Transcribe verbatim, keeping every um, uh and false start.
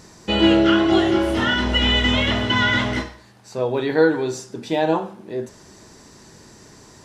So what you heard was the piano. It's